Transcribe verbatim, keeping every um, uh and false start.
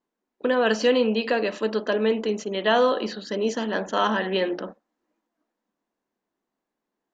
Una versión indica que fue totalmente incinerado y sus cenizas lanzadas al viento.